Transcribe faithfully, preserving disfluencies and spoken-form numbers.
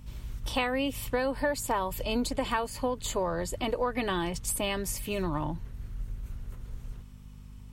Carrie threw herself into the household chores and organized Sam's funeral.